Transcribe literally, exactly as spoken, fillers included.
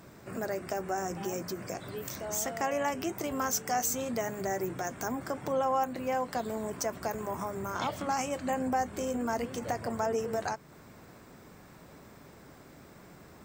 mereka bahagia juga. Sekali lagi terima kasih, dan dari Batam Kepulauan Riau kami mengucapkan mohon maaf lahir dan batin. Mari kita kembali beraktivitas.